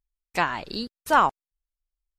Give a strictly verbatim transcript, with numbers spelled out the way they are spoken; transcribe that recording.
改造